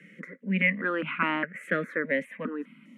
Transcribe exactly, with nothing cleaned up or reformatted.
we didn't really have cell service when we